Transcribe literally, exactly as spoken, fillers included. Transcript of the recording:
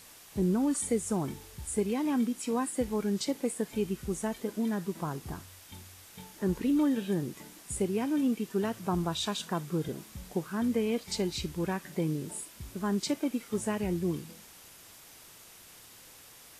În noul sezon, seriale ambițioase vor începe să fie difuzate una după alta. În primul rând, serialul intitulat Bambașașca Bârâ, cu Hande Ercel și Burak Deniz, va începe difuzarea luni.